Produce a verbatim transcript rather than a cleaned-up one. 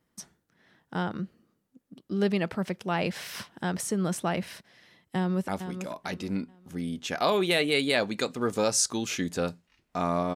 um, living a perfect life, um, sinless life. Um, with, Have um, we got? I didn't um, read. Oh yeah, yeah, yeah. We got the reverse school shooter. Uh,